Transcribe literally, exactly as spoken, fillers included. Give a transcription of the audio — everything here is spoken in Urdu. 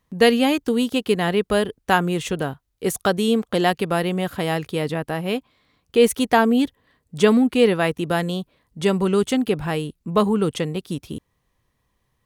دریائے توی کے کنارے پر تعمیر شدہ اس قدیم قلعہ کے بارے میں خیال کیا جاتا ہے کہ اس کی تعمیر جموں کے روایتی بانی جمبو لوچن کے بھائی بہو لوچن نے کی تھی۔